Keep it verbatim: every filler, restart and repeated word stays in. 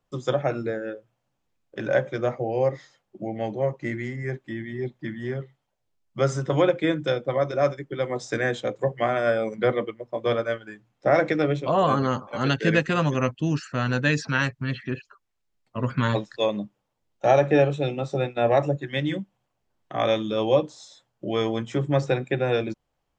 بصراحة ال- الأكل ده حوار وموضوع كبير كبير كبير. بس طب أقول لك إيه، أنت طب بعد القعدة دي كلها ما استناش هتروح معانا نجرب المطعم ده ولا نعمل إيه؟ تعالى كده يا باشا اه انا نتقابل انا كده دايركت كده ما كده. جربتوش، فانا دايس معاك، ماشي قشطة. اروح معاك. خلصانة. تعالى كده يا باشا مثلا أبعت لك المنيو على الواتس و- ونشوف مثلا كده